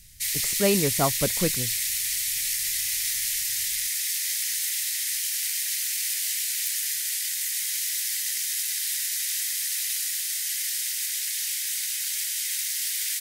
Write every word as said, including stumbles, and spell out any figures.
Explain yourself, but quickly.